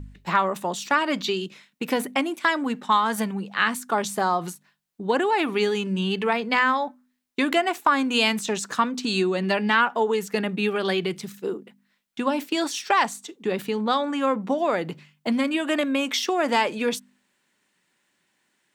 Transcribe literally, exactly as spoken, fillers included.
powerful strategy because anytime we pause and we ask ourselves, what do I really need right now? You're going to find the answers come to you, and they're not always going to be related to food. Do I feel stressed? Do I feel lonely or bored? And then you're going to make sure that you're